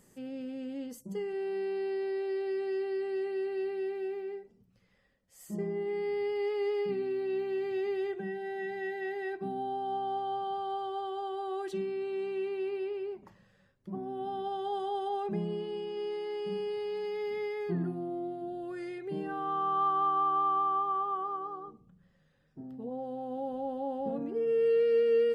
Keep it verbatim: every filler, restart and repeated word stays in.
Pomilujmy